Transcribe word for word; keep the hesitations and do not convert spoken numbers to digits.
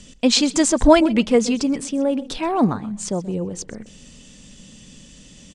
And she's disappointed because you didn't see Lady Caroline, Sylvia whispered.